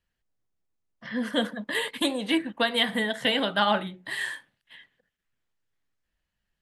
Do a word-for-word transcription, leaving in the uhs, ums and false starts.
你这个观点很很有道理。